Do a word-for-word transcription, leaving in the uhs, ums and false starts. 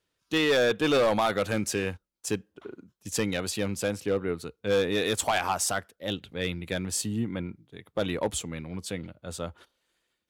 det, det leder jo meget godt hen til, til de ting, jeg vil sige om den sanselige oplevelse. Jeg, jeg tror, jeg har sagt alt, hvad jeg egentlig gerne vil sige, men jeg kan bare lige opsummere nogle af tingene. Altså,